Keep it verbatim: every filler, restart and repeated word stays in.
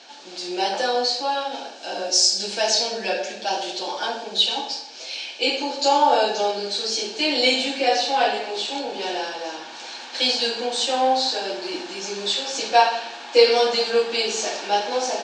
du matin au soir, euh, de façon la plupart du temps inconsciente. Et pourtant, euh, dans notre société, l'éducation à l'émotion, ou bien la, la prise de conscience euh, des, des émotions, c'est pas tellement développé. Ça, maintenant, ça